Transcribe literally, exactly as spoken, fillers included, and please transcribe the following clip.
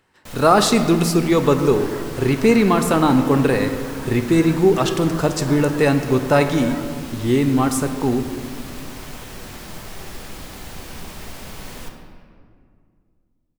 ರಾಶಿ ದುಡ್ಡು ಸುರಿಯೋ ಬದಲು ರಿಪೇರಿ ಮಾಡಿಸೋಣ ಅಂದ್ಕೊಂಡ್ರೆ ರಿಪೇರಿಗೂ ಅಷ್ಟೊಂದು ಖರ್ಚು ಬೀಳತ್ತೆ ಅಂತ ಗೊತ್ತಾಗಿ ಏನು ಮಾಡ್ಸಕ್ಕೂ